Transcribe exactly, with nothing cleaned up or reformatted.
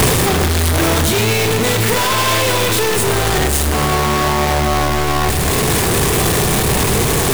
Rodziny krają przez nas.